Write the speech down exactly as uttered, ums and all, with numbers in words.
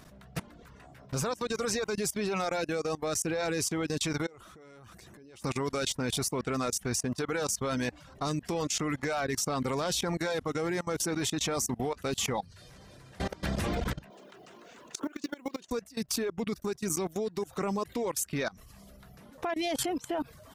Здравствуйте, друзья! Это действительно радио Донбасс Реалии. Сегодня четверг, конечно же, удачное число, тринадцатое сентября. С вами Антон Шульга, Александр Лащенко. И поговорим мы в следующий час вот о чем. Сколько теперь будут платить, будут платить за воду в Краматорске? Повесимся.